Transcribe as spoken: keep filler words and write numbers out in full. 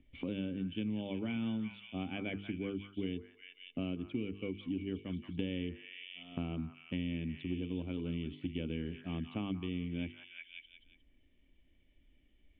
uh, in general around. Uh, I've actually worked with uh, the two other folks that you'll hear from today, um, and so we have a little head of lineage together. Um, Tom being the next